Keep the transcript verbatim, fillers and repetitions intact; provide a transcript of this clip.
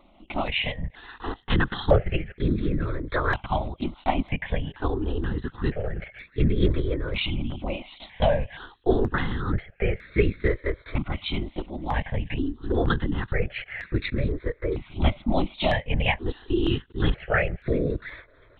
motion. And a positive Indian dipole is basically El Nino's equivalent in the Indian Ocean in the west. So all round, there's sea surface temperatures that will likely be warmer than average, which means that there's less moisture in the atmosphere, less rainfall,